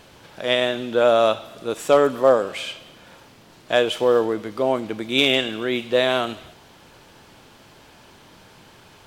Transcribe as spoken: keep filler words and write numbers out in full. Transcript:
and uh, the third verse. That is where we're going to begin and read down